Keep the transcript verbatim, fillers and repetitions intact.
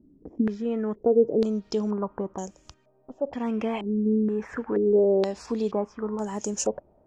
نجي نوطدت اني نديهم لوبيطال. شكرا كاع اللي سول فوليداتي، والله العظيم شكرا.